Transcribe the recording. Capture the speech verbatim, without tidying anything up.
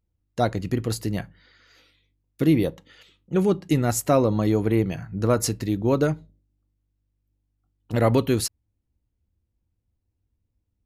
Так, а теперь простыня. Привет. Ну вот и настало мое время. двадцать три года. Работаю в...